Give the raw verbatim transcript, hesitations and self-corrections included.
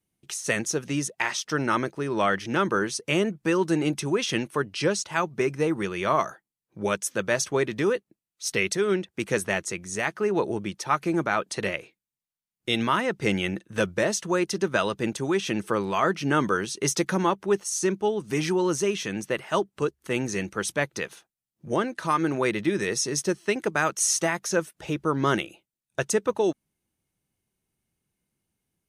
make sense of these astronomically large numbers and build an intuition for just how big they really are. What's the best way to do it? Stay tuned, because that's exactly what we'll be talking about today. In my opinion, the best way to develop intuition for large numbers is to come up with simple visualizations that help put things in perspective. One common way to do this is to think about stacks of paper money. A typical